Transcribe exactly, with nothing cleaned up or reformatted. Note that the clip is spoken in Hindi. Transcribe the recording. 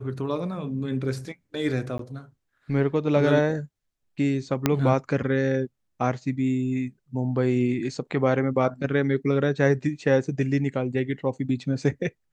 फिर थोड़ा सा ना इंटरेस्टिंग नहीं रहता उतना। मेरे को तो लग रहा है मतलब कि सब लोग हाँ। बात कर रहे हैं, आरसीबी, मुंबई, इस सब के बारे में बात कर रहे हैं। मेरे को लग रहा है शायद शायद से दिल्ली निकाल जाएगी ट्रॉफी बीच में से।